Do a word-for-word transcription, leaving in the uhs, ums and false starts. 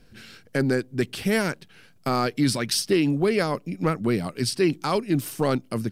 and that the cat uh, is like staying way out, not way out, it's staying out in front of the